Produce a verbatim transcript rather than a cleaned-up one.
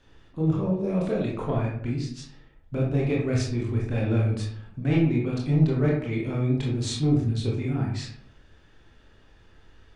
On the whole, they are fairly quiet beasts, but they get restive with their loads, mainly but indirectly owing to the smoothness of the ice.